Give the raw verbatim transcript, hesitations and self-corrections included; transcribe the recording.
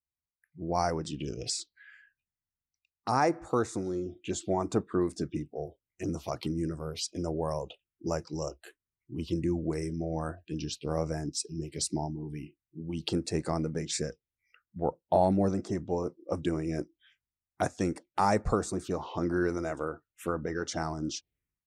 Why would you do this? I personally just want to prove to people in the fucking universe, in the world, like, look, we can do way more than just throw events and make a small movie. We can take on the big shit. We're all more than capable of doing it. I think I personally feel hungrier than ever for a bigger challenge.